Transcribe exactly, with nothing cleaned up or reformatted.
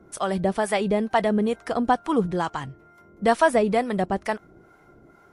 oleh Dava Zaidan pada menit ke empat puluh delapan. Dava Zaidan mendapatkan